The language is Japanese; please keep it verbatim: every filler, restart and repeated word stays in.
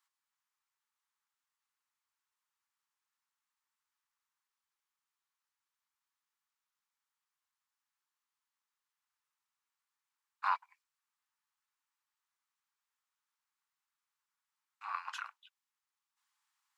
あ、うん、もちろん。